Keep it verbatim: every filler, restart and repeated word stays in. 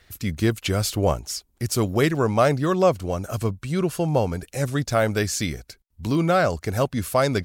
If you give just once, it's a way to remind your loved one of a beautiful moment every time they see it. Blue Nile can help you find the